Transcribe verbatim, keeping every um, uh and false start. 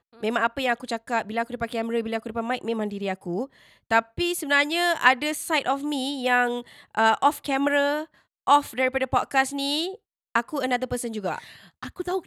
Memang apa yang aku cakap bila aku depan kamera, bila aku depan mic memang diri aku. Tapi sebenarnya ada side of me yang uh, off camera, off daripada podcast ni, aku another person juga. Aku tahu